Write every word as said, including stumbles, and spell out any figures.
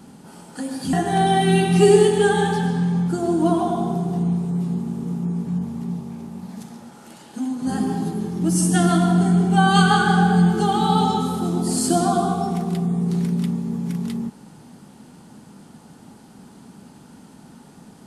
I could not go on. No life was nothing but an awful song.